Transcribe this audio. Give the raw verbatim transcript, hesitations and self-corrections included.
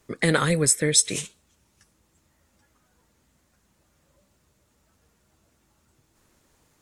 And I was thirsty.